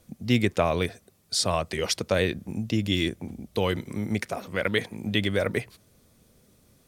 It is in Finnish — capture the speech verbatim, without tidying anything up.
digitaalisaatiosta tai digitoi, mikä taas verbi, digiverbi.